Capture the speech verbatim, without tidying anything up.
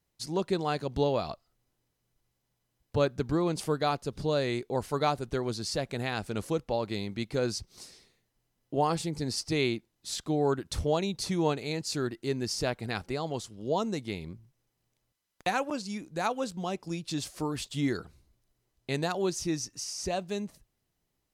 It's looking like a blowout. But the Bruins forgot to play or forgot that there was a second half in a football game because Washington State scored twenty-two unanswered in the second half. They almost won the game. That was you. That was Mike Leach's first year, and that was his seventh